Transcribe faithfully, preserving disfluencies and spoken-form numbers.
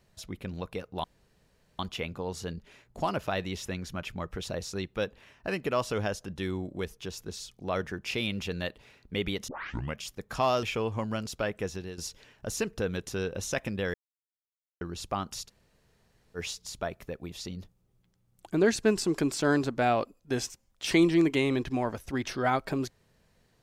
So we can look at launch angles and quantify these things much more precisely. But I think it also has to do with just this larger change in that maybe it's not so much the cause of home run spike as it is a symptom. It's a, a secondary response to the first spike that we've seen. And there's been some concerns about this changing the game into more of a three true outcomes